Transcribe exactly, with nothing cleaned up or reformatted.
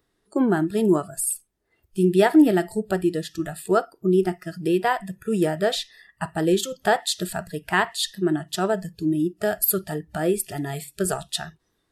cum membri nuovas. D'inviern je la gruppa di da studa fuoc unida cardeda de pluiadas a paleju touch de fabricats che manacciova de tumeita sotto il pais la naiv pesoccia.